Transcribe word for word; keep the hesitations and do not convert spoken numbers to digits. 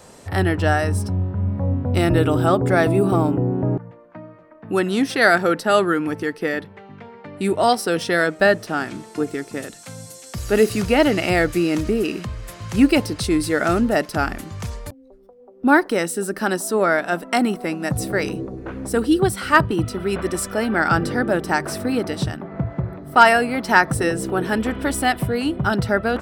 energized, and it'll help drive you home. When you share a hotel room with your kid, you also share a bedtime with your kid. But if you get an Airbnb, you get to choose your own bedtime. Marcus is a connoisseur of anything that's free, so he was happy to read the disclaimer on TurboTax Free Edition. File your taxes one hundred percent free on TurboTax.